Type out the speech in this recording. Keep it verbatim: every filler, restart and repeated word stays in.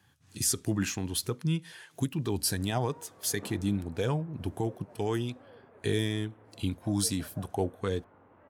и са публично достъпни, които да оценяват всеки един модел, доколко той е инклюзив, доколко е